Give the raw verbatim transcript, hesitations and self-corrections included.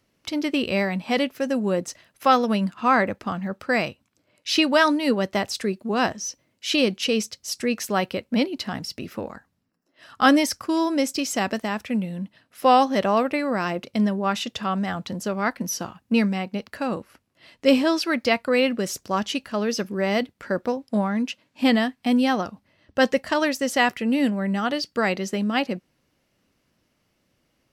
into the air and headed for the woods, following hard upon her prey. She well knew what that streak was. She had chased streaks like it many times before. On this cool, misty Sabbath afternoon, fall had already arrived in the Ouachita Mountains of Arkansas, near Magnet Cove. The hills were decorated with splotchy colors of red, purple, orange, henna, and yellow, but the colors this afternoon were not as bright as they might have been.